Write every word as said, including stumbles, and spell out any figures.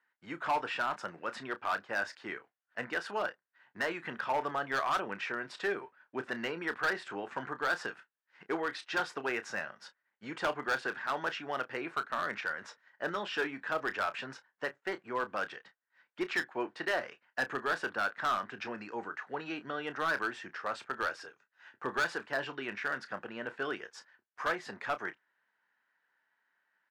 You call the shots on what's in your podcast queue. And guess what? Now you can call them on your auto insurance too, with the Name Your Price tool from Progressive. It works just the way it sounds. You tell Progressive how much you want to pay for car insurance, and they'll show you coverage options that fit your budget. Get your quote today at Progressive dot com to join the over twenty-eight million drivers who trust Progressive. Progressive Casualty Insurance Company and Affiliates. Price and coverage